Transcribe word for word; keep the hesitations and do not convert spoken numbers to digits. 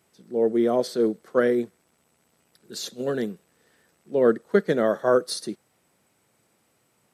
Lord, we also pray this morning, Lord, quicken our hearts to